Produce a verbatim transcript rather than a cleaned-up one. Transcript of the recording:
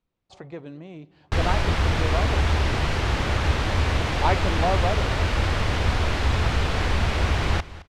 forgiven me, then I can forgive others. I can love others.